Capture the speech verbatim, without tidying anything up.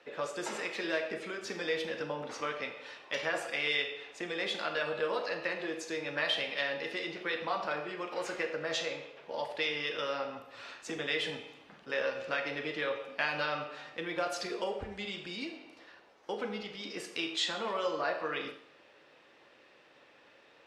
Because this is actually like the fluid simulation at the moment is working. It has a simulation under the hood and then it's doing a meshing. And if you integrate Manta, we would also get the meshing of the um, simulation, like in the video. And um, in regards to OpenVDB, OpenVDB is a general library.